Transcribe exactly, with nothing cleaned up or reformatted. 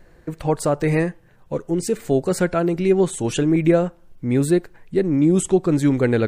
thoughts आते हैं और उनसे फोकस हटाने के लिए वो सोशल मीडिया, म्यूजिक या न्यूज को कंज्यूम करने लगते